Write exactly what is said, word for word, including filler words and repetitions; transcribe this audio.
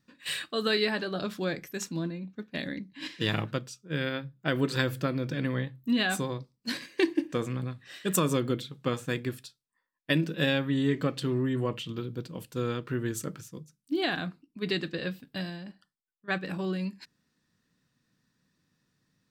Although you had a lot of work this morning preparing. Yeah, but uh, I would have done it anyway. Yeah. So it doesn't matter. It's also a good birthday gift. And uh, we got to rewatch a little bit of the previous episodes. Yeah, we did a bit of uh, rabbit holing.